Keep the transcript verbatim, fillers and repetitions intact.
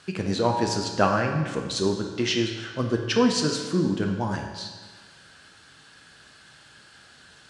He and his officers dined from silver dishes on the choicest food and wines.